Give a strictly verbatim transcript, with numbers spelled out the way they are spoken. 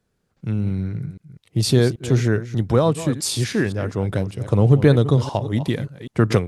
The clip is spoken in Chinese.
嗯，一些就是你不要去歧视人家这种感觉，可能会变得更好一点，就是整